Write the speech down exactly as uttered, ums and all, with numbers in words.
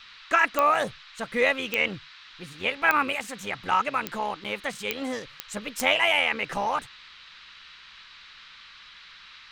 Godt gået, så kører vi igen. Hvis I hjælper mig med at sortere Pokémon-kortene efter sjældenhed, så betaler jeg jer med kort.